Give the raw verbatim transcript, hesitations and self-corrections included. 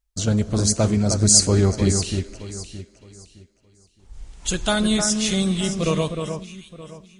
że nie pozostawi nas bez swojej opieki. Czytanie z księgi proroka.